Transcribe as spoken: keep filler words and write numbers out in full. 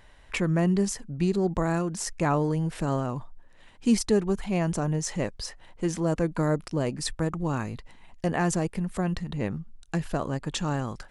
Tremendous, beetle-browed, scowling fellow. He stood with hands on his hips, his leather-garbed legs spread wide, and as I confronted him, I felt like a child.